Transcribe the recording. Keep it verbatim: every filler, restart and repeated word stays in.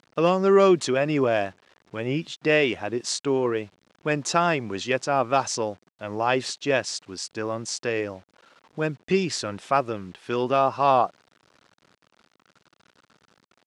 along the road to anywhere, when each day had its story, when time was yet our vassal, and life's jest was still unstale, when peace unfathomed filled our heart,